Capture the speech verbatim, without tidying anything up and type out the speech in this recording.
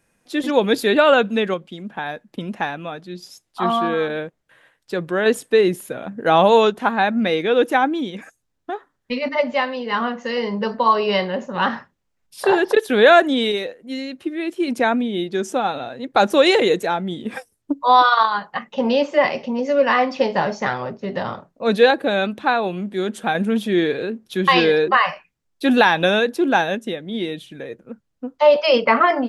就是我们学校的那种平台平台嘛，就是就哦，是叫 Brightspace，然后它还每个都加密。一个在加密，然后所有人都抱怨了，是吧？是的，就主要你你 P P T 加密就算了，你把作业也加密。哇，那肯定是肯定是为了安全着想，我觉得。我觉得可能怕我们比如传出去，就哎是卖。就懒得就懒得解密之类的。哎，对，然后你